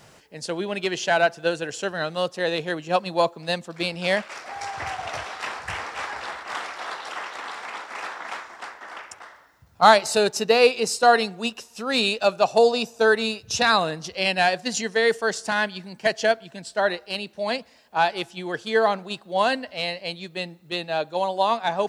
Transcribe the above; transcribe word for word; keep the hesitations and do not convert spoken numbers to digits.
And so we want to give a shout out to those that are serving our military. They're here. Would you help me welcome them for being here? All right, so today is starting week three of the Holy thirty Challenge. And uh, if this is your very first time, you can catch up. You can start at any point. Uh, if you were here on week one and, and you've been, been uh, going along, I hope